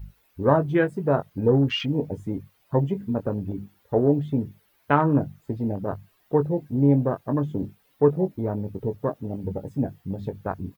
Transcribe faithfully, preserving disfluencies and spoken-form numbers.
ꯔꯥꯖ꯭ꯌ ꯑꯁꯤꯗ ꯂꯧꯎ ꯁꯤꯡꯎ ꯑꯁꯤ ꯍꯧꯖꯤꯛ ꯃꯇꯝꯒꯤ ꯊꯧꯑꯣꯡꯁꯤꯡ ꯇꯥꯡꯅ ꯁꯤꯖꯤꯟꯅꯕ, ꯄꯣꯠꯊꯣꯛ ꯅꯦꯝꯕ ꯑꯃꯁꯨꯡ ꯄꯣꯠꯊꯣꯛ ꯌꯥꯝꯅ ꯄꯨꯊꯣꯛꯄ ꯉꯝꯗꯕ ꯑꯁꯤꯅ ꯃꯁꯛ ꯇꯥꯛꯏ꯫